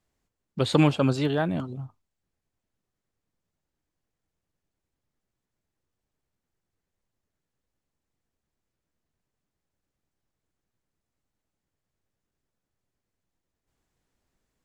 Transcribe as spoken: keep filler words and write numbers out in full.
بس هم مش امازيغ يعني ولا؟